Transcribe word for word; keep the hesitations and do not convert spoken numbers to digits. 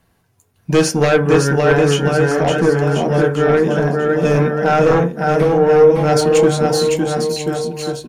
This library, this library, this library, library in Attleboro, Massachusetts, Massachusetts, Massachusetts.